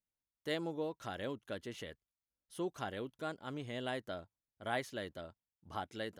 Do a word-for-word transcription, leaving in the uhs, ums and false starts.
तें मुगो खाऱ्या उदकाचें शेत. सो खाऱ्या उदकांत आमी हें लायता, रायस लायता, भात लायता